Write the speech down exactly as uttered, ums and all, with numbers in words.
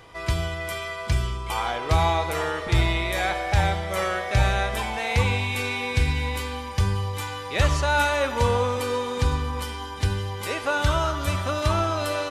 I'd rather be a hammer than a nail. Yes, I would.